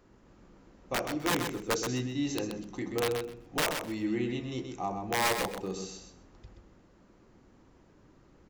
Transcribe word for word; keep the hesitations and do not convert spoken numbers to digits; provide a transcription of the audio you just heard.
But even with the facilities and equipment, what we really need are more doctors.